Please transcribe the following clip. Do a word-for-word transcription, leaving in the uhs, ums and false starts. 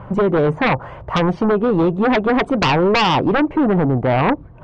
문제에 대해서 당신에게 얘기하게 하지 말라 이런 표현을 했는데요.